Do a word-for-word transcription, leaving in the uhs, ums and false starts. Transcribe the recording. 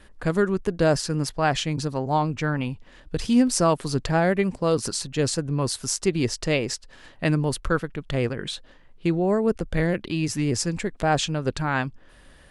covered with the dust and the splashings of a long journey, but he himself was attired in clothes that suggested the most fastidious taste and the most perfect of tailors. He wore with apparent ease the eccentric fashion of the time,